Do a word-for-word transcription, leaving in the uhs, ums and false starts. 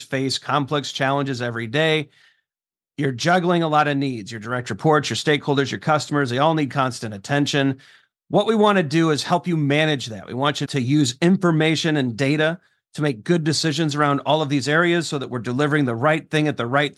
face complex challenges every day. You're juggling a lot of needs. Your direct reports, your stakeholders, your customers, they all need constant attention. What we want to do is help you manage that. We want you to use information and data to make good decisions around all of these areas so that we're delivering the right thing at the right